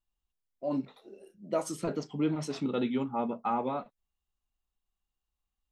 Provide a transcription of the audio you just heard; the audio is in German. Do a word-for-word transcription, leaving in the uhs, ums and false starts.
Und das ist halt das Problem, was ich mit Religion habe. Aber